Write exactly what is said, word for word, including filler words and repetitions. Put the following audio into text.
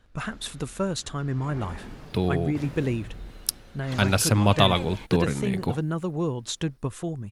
Perhaps for the first time in my life, I really believed. Nay, I could not doubt that a thing of another world stood before me.